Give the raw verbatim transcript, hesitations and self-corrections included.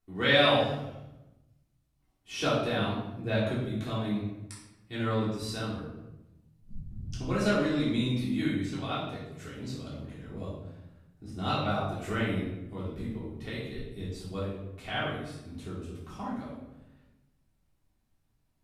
rail shutdown that could be coming in early December. What does that really mean to you? You say, well, I don't take the train, so I don't care. Well, it's not about the train or the people who take it. It's what it carries in terms of cargo.